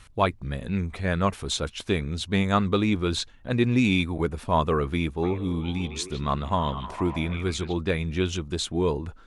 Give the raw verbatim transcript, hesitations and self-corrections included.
White men care not for such things, being unbelievers, and in league with the father of evil, who leads them unharmed through the invisible dangers of this world.